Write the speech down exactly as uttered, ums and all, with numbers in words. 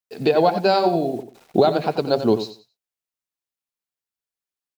بيع واحده و... واعمل حتى منها فلوس.